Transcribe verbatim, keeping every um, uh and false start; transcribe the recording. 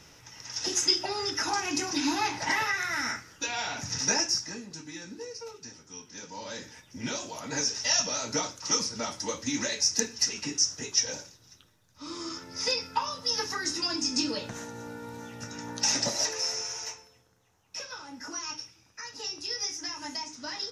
It's the only card I don't have. Ah! Ah, that's going to be a little difficult, dear boy. No one has ever got close enough to a P-Rex to take its picture. Then I'll be the first one to do it. Come on, Quack. I can't do this without my best buddy.